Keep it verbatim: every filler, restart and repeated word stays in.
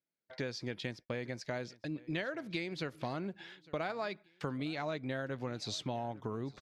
and get a chance to play against guys. And narrative games are fun, but I like, for me, I like narrative when it's a small group.